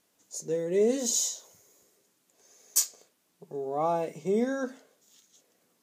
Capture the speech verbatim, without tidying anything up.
So there it is. Right here.